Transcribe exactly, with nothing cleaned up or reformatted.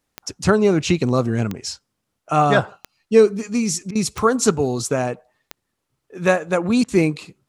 T- turn the other cheek and love your enemies. Uh, yeah. You know, th- these, these principles that, that, that we think